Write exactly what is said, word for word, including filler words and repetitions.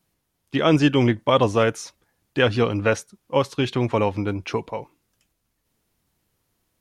Die Ansiedlung liegt beiderseits der hier in West-Ost-Richtung verlaufenden Zschopau.